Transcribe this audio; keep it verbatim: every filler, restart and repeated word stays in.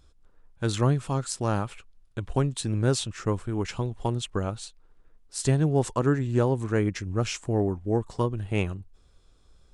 As Running Fox laughed and pointed to the medicine trophy which hung upon his breast, Standing Wolf uttered a yell of rage and rushed forward, war club in hand.